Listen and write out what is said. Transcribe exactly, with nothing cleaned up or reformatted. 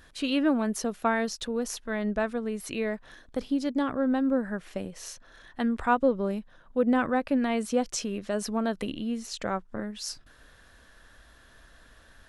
She even went so far as to whisper in Beverly's ear that he did not remember her face, and probably would not recognize Yetive as one of the eavesdroppers.